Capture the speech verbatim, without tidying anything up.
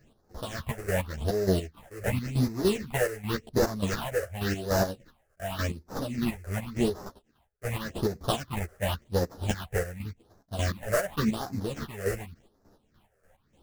crack a rocket hole, and then you really gotta look down the rabbit hole at um, some of the egregious financial pocket effect that's happened, um, and also not invested